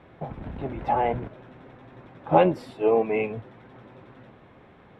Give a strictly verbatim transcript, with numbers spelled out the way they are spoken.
It can be time consuming.